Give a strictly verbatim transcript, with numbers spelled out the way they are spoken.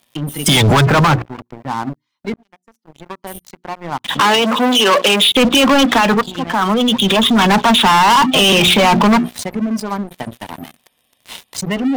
si encuentra mal. A ver, Julio, este pliego de cargos que acabamos de emitir la semana pasada eh, se da como...